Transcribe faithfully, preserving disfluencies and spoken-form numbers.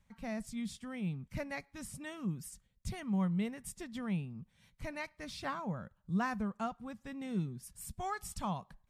podcasts you stream. Connect the snooze, ten more minutes to dream. Connect the shower, lather up with the news. Sports talk,